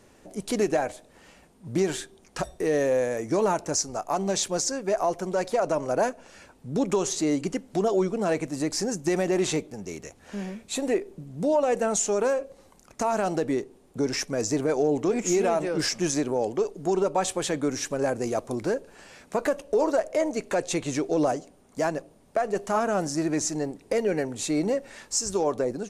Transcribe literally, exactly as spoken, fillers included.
İki lider bir ta, e, yol haritasında anlaşması ve altındaki adamlara bu dosyaya gidip buna uygun hareket edeceksiniz demeleri şeklindeydi. Hı hı. Şimdi bu olaydan sonra Tahran'da bir görüşme, zirve oldu. Üçlü İran diyorsun. Üçlü zirve oldu. Burada baş başa görüşmeler de yapıldı. Fakat orada en dikkat çekici olay, yani bence Tahran zirvesinin en önemli şeyini, siz de oradaydınız,